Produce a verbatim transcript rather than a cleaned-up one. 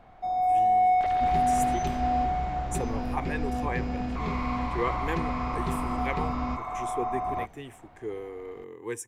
vie artistique, ça me ramène au travail après. Tu vois, même il faut vraiment, pour que je sois déconnecté, il faut que, ouais, c'est